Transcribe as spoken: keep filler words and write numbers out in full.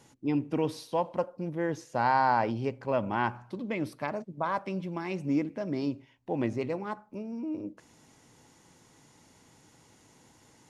entrou só para conversar e reclamar. Tudo bem, os caras batem demais nele também. Pô, mas ele é um, a- um